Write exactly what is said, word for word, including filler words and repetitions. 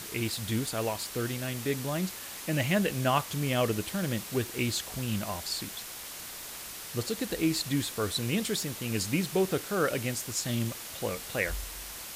ace deuce, I lost thirty-nine big blinds. And the hand that knocked me out of the tournament with ace queen offsuit. Let's look at the ace deuce first. And the interesting thing is these both occur against the same player.